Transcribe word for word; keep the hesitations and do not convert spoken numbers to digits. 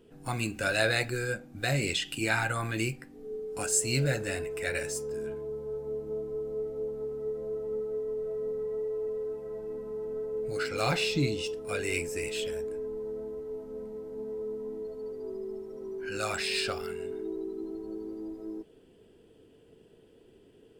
amint a levegő be- és kiáramlik a szíveden keresztül. Most lassítsd a légzésed. Lassan.